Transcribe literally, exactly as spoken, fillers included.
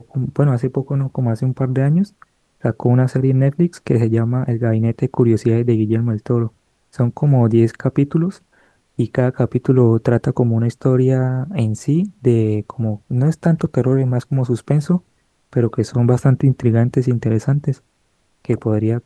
um, bueno, hace poco, no, como hace un par de años, sacó una serie en Netflix que se llama El Gabinete de Curiosidades de Guillermo del Toro. Son como diez capítulos y cada capítulo trata como una historia en sí de como, no es tanto terror, es más como suspenso, pero que son bastante intrigantes e interesantes, que podría